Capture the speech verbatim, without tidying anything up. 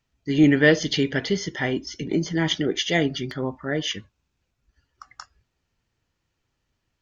The university participates in international exchange and cooperation.